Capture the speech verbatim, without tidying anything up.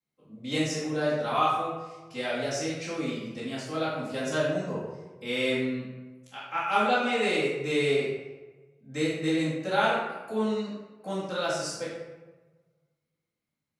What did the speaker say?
bien segura del trabajo que habías hecho y, y tenías toda la confianza del mundo. Em, há- há- háblame de, de, de- del entrar con, contra las expectativas